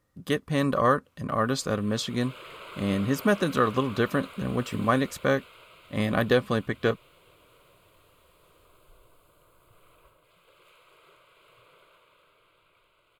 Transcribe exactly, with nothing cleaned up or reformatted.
Get Pinned Art, an artist out of Michigan, and his methods are a little different than what you might expect, and I definitely picked up